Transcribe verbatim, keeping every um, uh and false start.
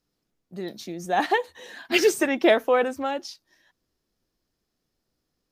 didn't choose that. I just didn't care for it as much.